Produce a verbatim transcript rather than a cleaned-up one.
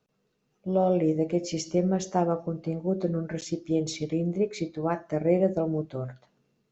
L'oli d'aquest sistema estava contingut en un recipient cilíndric situat darrere del motor.